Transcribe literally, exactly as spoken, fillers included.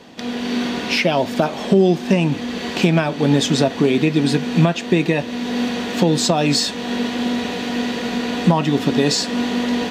shelf. That whole thing came out when this was upgraded. It was a much bigger full-size module for this.